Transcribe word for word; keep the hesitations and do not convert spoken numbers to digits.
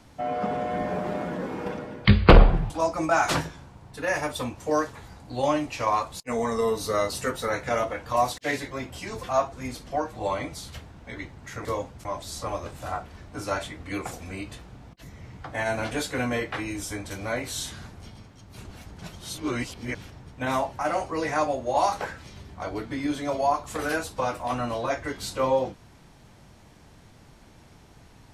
Welcome back. Today I have some pork loin chops. You know, one of those uh, strips that I cut up at Costco. Basically cube up these pork loins, maybe trim off some of the fat. This is actually beautiful meat. And I'm just going to make these into nice smooth. Now, I don't really have a wok. I would be using a wok for this, but on an electric stove,